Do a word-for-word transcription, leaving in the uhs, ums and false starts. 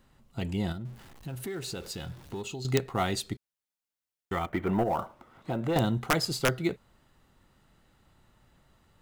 again, and fear sets in. Bushels get priced because they drop even more. And then prices start to get